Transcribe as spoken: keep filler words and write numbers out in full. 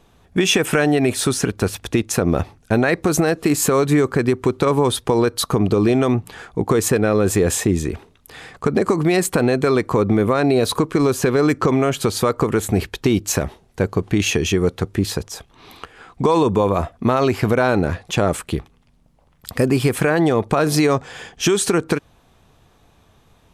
Više Franjenih susreta s pticama, a najpoznatiji se odvio kad je putovao Spoletskom dolinom u kojoj se nalazi Asizi. Kod nekog mjesta nedaleko od Mevanija skupilo se veliko mnoštvo svakovrsnih ptica, tako piše životopisac. Golubova, malih vrana, čavki. Kad ih je Franjo opazio, žustro tr...